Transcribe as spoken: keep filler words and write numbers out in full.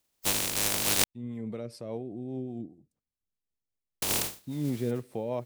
Sim, o braçal, o. Sim, o gênero forte.